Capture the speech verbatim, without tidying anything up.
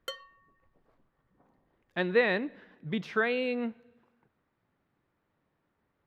And then betraying